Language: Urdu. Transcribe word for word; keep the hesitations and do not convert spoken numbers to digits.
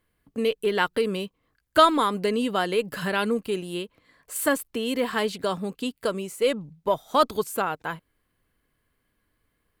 اپنے علاقے میں کم آمدنی والے گھرانوں کے لیے سستی رہائش گاہوں کی کمی سے بہت غصہ آتا ہے۔